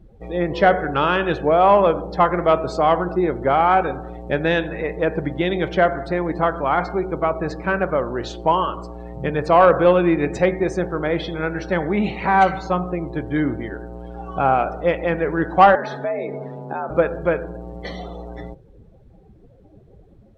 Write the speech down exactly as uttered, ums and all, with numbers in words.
In chapter nine as well, of talking about the sovereignty of God. And, and then at the beginning of chapter ten, we talked last week about this kind of a response. And it's our ability to take this information and understand we have something to do here. Uh, and, and it requires faith. Uh, but but